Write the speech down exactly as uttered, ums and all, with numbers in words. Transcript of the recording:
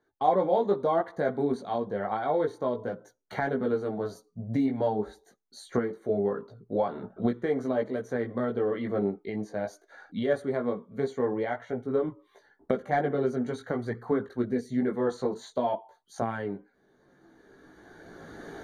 out of all the dark taboos out there, I always thought that cannibalism was the most straightforward one. With things like, let's say, murder or even incest, yes, we have a visceral reaction to them, but cannibalism just comes equipped with this universal stop sign.